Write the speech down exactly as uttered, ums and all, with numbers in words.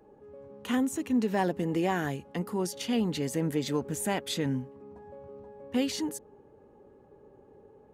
Cancer can develop in the eye and cause changes in visual perception. Patients